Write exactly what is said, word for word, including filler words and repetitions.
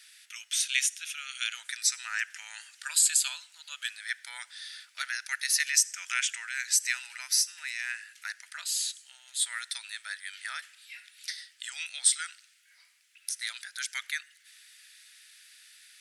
Propsliste for å høre hvem som er på plass i salen, og da begynner vi på Arbeiderpartiets liste, og der står det Stian Olafsen, og jeg er på plass, og så er det Tonje Bergum Jahr, Jon Åslund, Stian Petersbakken,